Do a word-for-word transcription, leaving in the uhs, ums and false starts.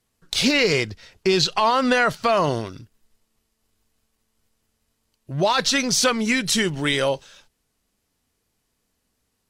kid is on their phone watching some YouTube reel